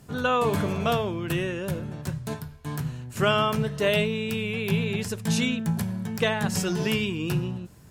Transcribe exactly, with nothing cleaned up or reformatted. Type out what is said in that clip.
Locomotive from the days of cheap gasoline.